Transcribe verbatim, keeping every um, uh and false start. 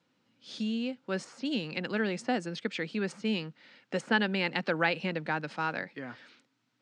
he was seeing, and it literally says in Scripture, he was seeing the Son of Man at the right hand of God the Father. Yeah.